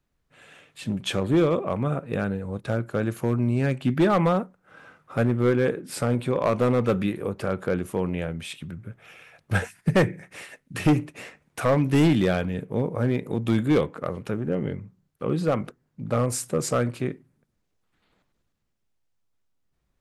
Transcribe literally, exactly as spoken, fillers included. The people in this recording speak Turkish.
Şimdi çalıyor ama yani Hotel California gibi ama hani böyle sanki o Adana'da bir Hotel California'ymış gibi. Değil, tam değil yani. O hani o duygu yok. Anlatabiliyor muyum? O yüzden dansta sanki